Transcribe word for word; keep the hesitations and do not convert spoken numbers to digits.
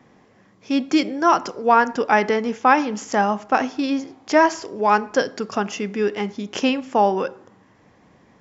He did not want to identify himself but he just wanted to contribute and he came forward